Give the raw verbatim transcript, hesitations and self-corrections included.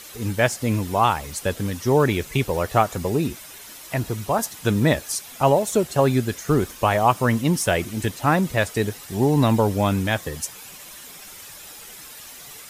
investing lies that the majority of people are taught to believe. And to bust the myths, I'll also tell you the truth by offering insight into time-tested rule number one methods.